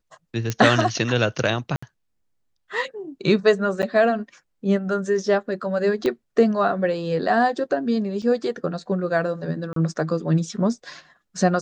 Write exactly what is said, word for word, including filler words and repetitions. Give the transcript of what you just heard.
Les estaban haciendo la trampa. Y pues nos dejaron. Y entonces ya fue como de, oye, tengo hambre. Y él, ah, yo también. Y dije, oye, te conozco un lugar donde venden unos tacos buenísimos. O sea, nos